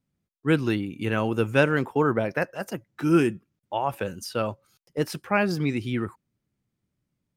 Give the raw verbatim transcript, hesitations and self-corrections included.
Ridley, you know, with a veteran quarterback, that that's a good offense. So it surprises me that he